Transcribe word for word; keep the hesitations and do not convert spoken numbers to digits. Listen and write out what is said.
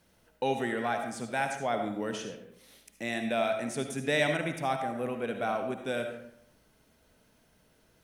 over your life. And so that's why we worship. And uh, and so today I'm going to be talking a little bit about with the